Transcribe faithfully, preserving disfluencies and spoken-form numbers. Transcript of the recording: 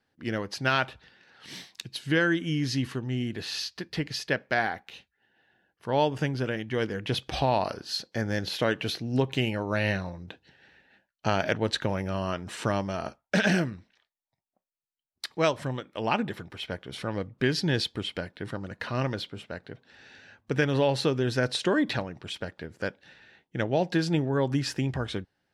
You know, it's not, it's very easy for me to st- take a step back for all the things that I enjoy there, just pause and then start just looking around uh, at what's going on from a, well, from a, a lot of different perspectives, from a business perspective, from an economist perspective. But then there's also, there's that storytelling perspective that, you know, Walt Disney World, these theme parks are